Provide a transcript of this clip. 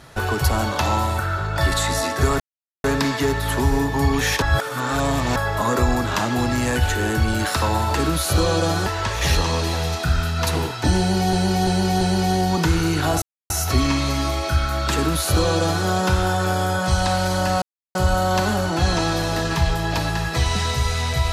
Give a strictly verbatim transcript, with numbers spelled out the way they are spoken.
تنها یه چیزی داره میگه تو گوش آره اون همونیه که میخوام که دوست دارم شاید تو اونی هستی که دوست دارم